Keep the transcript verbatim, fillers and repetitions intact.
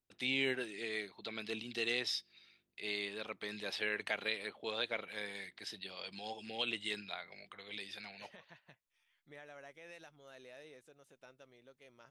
Compartir eh, justamente el interés, eh, de repente hacer carre- juegos de carrera, qué sé yo, de modo, modo leyenda, como creo que le dicen a unos juegos. Mira, la verdad que de las modalidades y eso no sé tanto, a mí lo que más